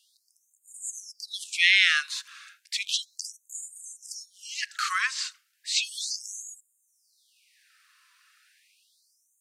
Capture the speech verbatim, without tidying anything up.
Fans, did you yeah, Chris? See